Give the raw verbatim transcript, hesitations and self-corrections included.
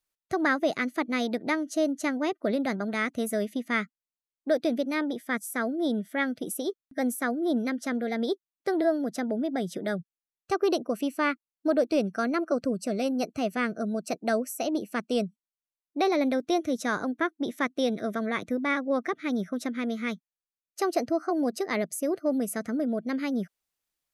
Thông báo về án phạt này được đăng trên trang web của Liên đoàn bóng đá thế giới FIFA. Đội tuyển Việt Nam bị phạt sáu nghìn franc Thụy Sĩ, gần sáu nghìn năm trăm đô la Mỹ, tương đương một trăm bốn mươi bảy triệu đồng. Theo quy định của FIFA, một đội tuyển có năm cầu thủ trở lên nhận thẻ vàng ở một trận đấu sẽ bị phạt tiền. Đây là lần đầu tiên thầy trò ông Park bị phạt tiền ở vòng loại thứ ba World Cup hai nghìn không trăm hai mươi hai. Trong trận thua không một trước Ả Rập Xê Út hôm mười sáu tháng mười một năm hai nghìn không trăm hai mươi hai.